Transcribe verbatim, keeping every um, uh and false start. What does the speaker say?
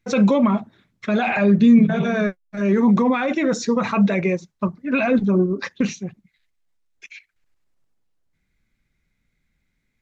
الجمعة. فلا قلبين ده يوم الجمعة يجي بس يوم الأحد أجازة. طب إيه القلب ده؟